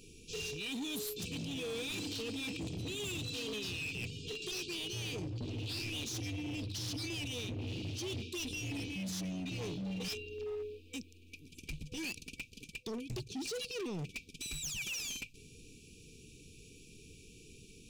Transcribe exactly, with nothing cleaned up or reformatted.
সহস্তিয়ে সম্মুখ সমরে যুদ্ধ করবার সঙ্গে তলাটা কি চলে গেল?